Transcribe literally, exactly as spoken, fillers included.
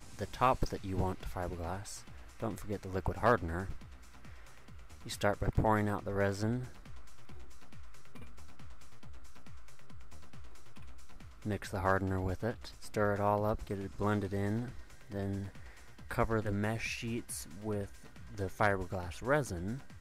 the top that you want the fiberglass, don't forget the liquid hardener. You start by pouring out the resin, mix the hardener with it, stir it all up, get it blended in, then cover the mesh sheets with the fiberglass resin,